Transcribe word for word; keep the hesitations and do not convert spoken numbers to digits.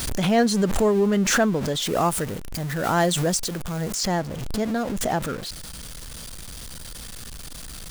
The hands of the poor woman trembled as she offered it, and her eyes rested upon it sadly, yet not with avarice.